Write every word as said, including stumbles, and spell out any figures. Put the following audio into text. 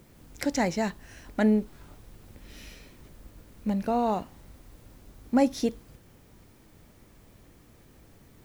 เข้าใจใช่มันมันก็ไม่คิด